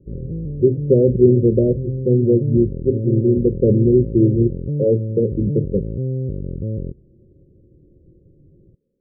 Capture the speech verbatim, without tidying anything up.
This short-range radar system was used for reading the terminal phases of the intercept.